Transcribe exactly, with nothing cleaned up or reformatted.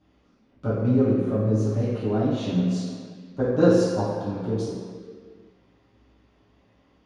but merely from his evacuations, but this often gives